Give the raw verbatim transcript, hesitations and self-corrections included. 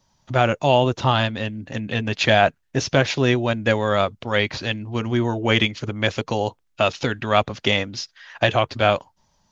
about it all the time in in, in the chat, especially when there were uh, breaks and when we were waiting for the mythical uh, third drop of games. I talked about